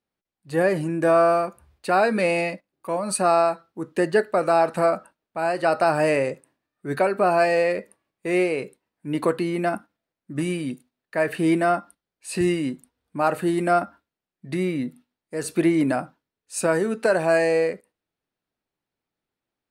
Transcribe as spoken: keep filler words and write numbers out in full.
जय हिंद। चाय में कौन सा उत्तेजक पदार्थ पाया जाता है? विकल्प है ए निकोटीन, बी कैफीन, सी मॉर्फिन, डी एस्पिरिन। सही उत्तर है